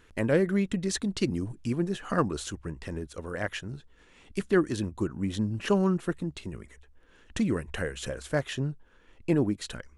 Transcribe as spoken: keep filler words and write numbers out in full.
and I agree to discontinue even this harmless superintendence of our actions, if there isn't good reason shown for continuing it, to your entire satisfaction, in a week's time.